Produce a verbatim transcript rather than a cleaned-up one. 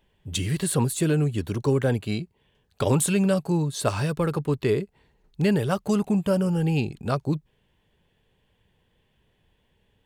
జీవిత సమస్యలను ఎదుర్కోవటానికి కౌన్సెలింగ్ నాకు సహాయపడకపోతే నేనెలా కోలుకుంటానోనని నాకు దిగులుగా ఉంది.